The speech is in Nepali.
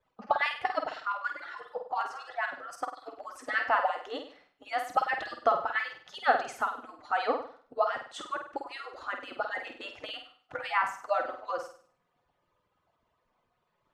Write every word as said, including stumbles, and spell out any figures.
तपाईँका भावनाहरू अझ राम्रोसँग बुझ्नका लागि यसबाट तपाईँ किन रिसाउनु भयो वा चोट पुग्यो भन्ने बारे लेख्ने प्रयास गर्नुहोस्।